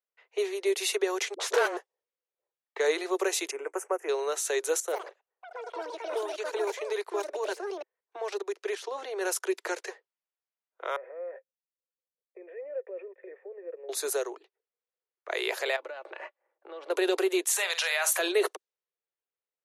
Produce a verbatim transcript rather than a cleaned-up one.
и ведете себя очень странно». Кайли вопросительно посмотрела на сайт заставы. «Мы уехали очень далеко от города. Может быть, пришло время раскрыть карты?» «Ага». Инженер отложил телефон и вернулся за руль. «Поехали обратно. Нужно предупредить Сэвиджа и остальных...»